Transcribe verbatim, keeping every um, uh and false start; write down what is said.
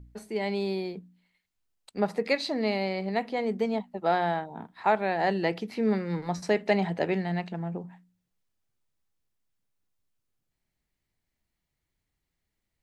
بس يعني ما افتكرش ان هناك يعني الدنيا هتبقى حر اقل. اكيد في م- مصايب تانية هتقابلنا هناك لما نروح.